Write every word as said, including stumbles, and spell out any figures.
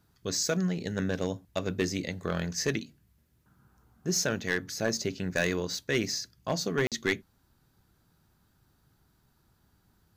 was suddenly in the middle of a busy and growing city. This cemetery, besides taking valuable space, also raised great